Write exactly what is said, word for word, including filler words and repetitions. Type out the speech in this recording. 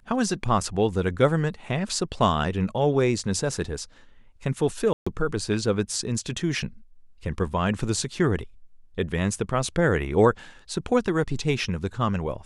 How is it possible that a government half supplied and always necessitous can fulfill the purposes of its institution, can provide for the security, advance the prosperity, or support the reputation of the Commonwealth?